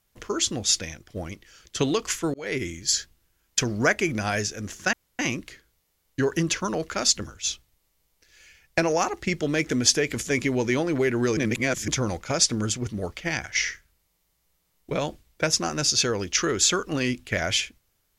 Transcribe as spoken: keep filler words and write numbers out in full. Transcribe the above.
personal standpoint to look for ways to recognize and thank your internal customers. And a lot of people make the mistake of thinking, well, the only way to really get internal customers with more cash. Well, that's not necessarily true. Certainly cash